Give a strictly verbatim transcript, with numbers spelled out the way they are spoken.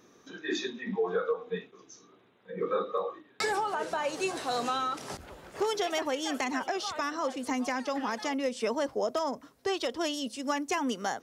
世界先进国家都内阁制，有它的道理。最后蓝白一定合吗？柯文哲没回应，但他二十八号去参加中华战略学会活动，对着退役军官将领们